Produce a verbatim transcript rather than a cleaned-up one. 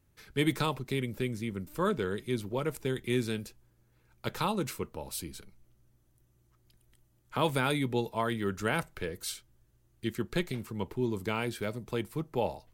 Maybe complicating things even further is, what if there isn't a college football season? How valuable are your draft picks if you're picking from a pool of guys who haven't played football